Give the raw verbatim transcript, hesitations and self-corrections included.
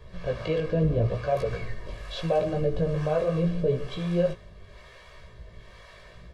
Tanteraka ny habakabaka. Somary nanaitra ny maro anefa ity